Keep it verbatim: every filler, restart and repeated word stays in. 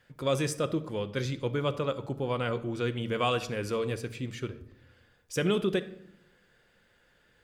Kvazi statu quo drží obyvatele okupovaného území ve válečné zóně se vším všudy. Se mnou tu teď...